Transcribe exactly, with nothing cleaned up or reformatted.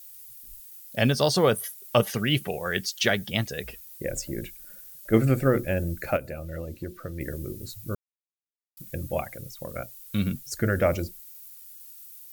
And it's also a th- a three four. It's gigantic. Yeah, it's huge. Go for the throat and cut down are like your premier moves in black in this format. Mm-hmm. Schooner dodges